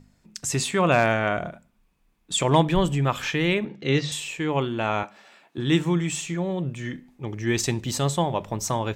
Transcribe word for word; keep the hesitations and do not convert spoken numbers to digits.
c'est sur, la, sur l'ambiance du marché et sur la, l'évolution du, donc du S and P cinq cents, on va prendre ça en